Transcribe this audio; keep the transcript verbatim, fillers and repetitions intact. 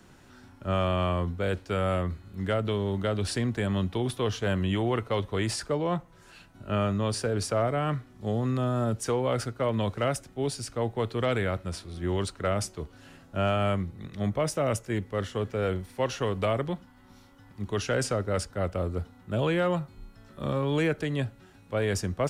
Uh, bet uh, gadu, gadu simtiem un tūkstošiem jūra kaut ko izskalo uh, no sevis ārā, un uh, cilvēks atkal no krasta puses kaut ko tur arī atnes uz jūras krastu. Uh, un pastāstīja par šo te foršo darbu, kurš aizsākās kā tāda neliela uh, lietiņa. Paiesim, pas